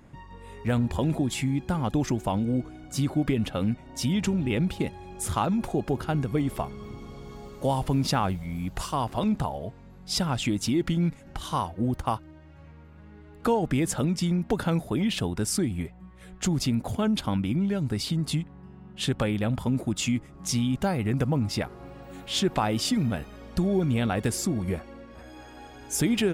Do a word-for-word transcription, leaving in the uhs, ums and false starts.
让棚户区大多数房屋几乎变成集中连片、残破不堪的危房。刮风下雨怕房倒，下雪结冰怕屋塌。告别曾经不堪回首的岁月，住进宽敞明亮的新居，是北凉棚户区几代人的梦想，是百姓们多年来的夙愿。随着